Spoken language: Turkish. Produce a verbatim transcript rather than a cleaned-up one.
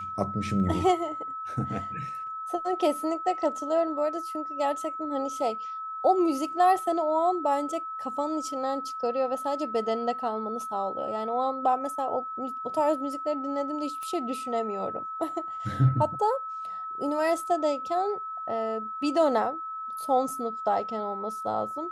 Atmışım gibi. Sana kesinlikle katılıyorum bu arada, çünkü gerçekten hani şey, o müzikler seni o an bence kafanın içinden çıkarıyor ve sadece bedeninde kalmanı sağlıyor. Yani o an ben mesela o, o tarz müzikleri dinlediğimde hiçbir şey düşünemiyorum. Hatta üniversitedeyken e, bir dönem son sınıftayken olması lazım.